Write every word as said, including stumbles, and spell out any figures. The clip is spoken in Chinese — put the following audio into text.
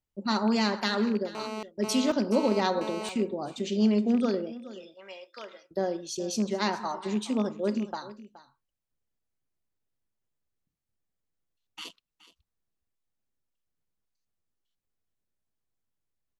不怕欧亚大陆的嘛。呃，其实很多国家我都去过，就是因为工作的原因，因为个人的一些兴趣爱好，就是去过很多地方。